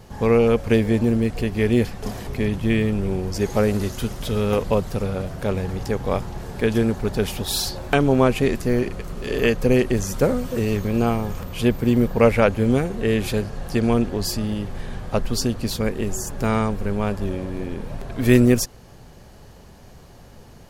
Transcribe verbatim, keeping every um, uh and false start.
pour prévenir mais que guérir, que Dieu nous épargne de toute autre calamité, quoi. Que Dieu nous protège tous. À un moment, j'ai été très hésitant et maintenant, j'ai pris mon courage à deux mains et je demande aussi à tous ceux qui sont hésitants vraiment de venir.